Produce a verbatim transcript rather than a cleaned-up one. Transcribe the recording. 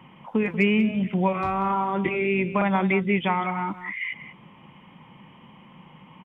crever, voir les, voilà, les gens.